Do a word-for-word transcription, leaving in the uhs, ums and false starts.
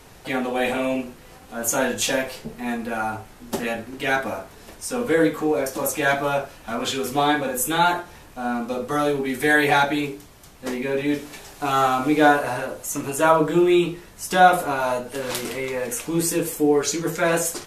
On the way home, I decided to check, and uh, they had GAPPA. So very cool, X Plus GAPPA. I wish it was mine, but it's not. Um, but Burley will be very happy. There you go, dude. Um, we got uh, some Hazawa Gumi stuff, uh, a, a exclusive for Superfest.